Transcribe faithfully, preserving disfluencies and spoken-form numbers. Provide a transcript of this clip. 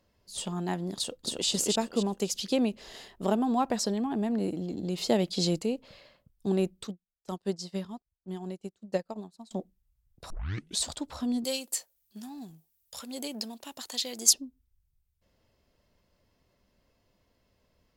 sur un avenir, sur, sur- je sais pas comment t'expliquer, mais vraiment moi personnellement, et même les, les- les filles avec qui j'ai été, on est toutes un peu différentes, mais on était toutes d'accord dans le sens où, pr- surtout premier date, non, premier date, demande pas à partager l'addition.